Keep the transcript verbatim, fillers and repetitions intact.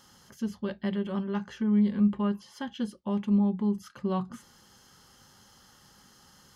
Taxes were added on luxury imports such as automobiles, clocks,